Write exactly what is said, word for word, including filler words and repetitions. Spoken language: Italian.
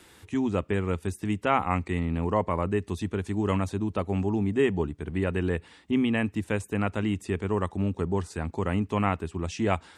Chiusa per festività, anche in Europa va detto si prefigura una seduta con volumi deboli per via delle imminenti feste natalizie, per ora comunque borse ancora intonate sulla scia